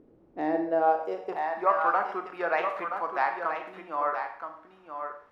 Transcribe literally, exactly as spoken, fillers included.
And uh, if, if and, your product uh, would be a right fit for that company or that company or